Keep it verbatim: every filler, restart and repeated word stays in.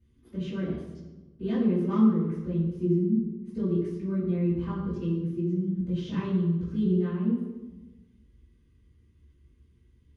"The shortest. The other is longer," explained Susan, still the extraordinary, palpitating Susan, with the shining, pleading eyes.